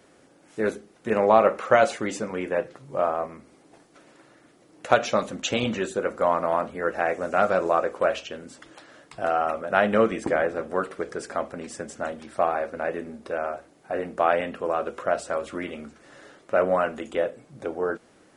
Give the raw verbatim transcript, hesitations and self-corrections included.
there's been a lot of press recently that um, touched on some changes that have gone on here at Haglund. I've had a lot of questions. Um, and I know these guys. I've worked with this company since ninety-five, and I didn't uh, I didn't buy into a lot of the press I was reading, but I wanted to get the word